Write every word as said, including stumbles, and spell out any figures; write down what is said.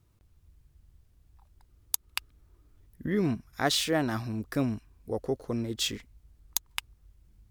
Wim ahyerɛn ahomeka mu wɔ koko no ekyir.